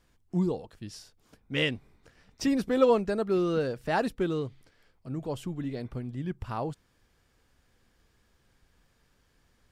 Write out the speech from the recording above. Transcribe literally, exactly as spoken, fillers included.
Udover quiz. Men tiende spillerunde, den er blevet færdigspillet, og nu går Superligaen på en lille pause.